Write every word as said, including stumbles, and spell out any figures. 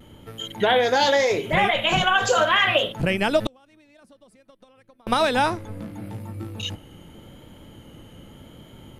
Dale, dale. Dale, que es el ocho, dale. Reinaldo, tú vas a dividir esos doscientos dólares con mamá, ¿verdad?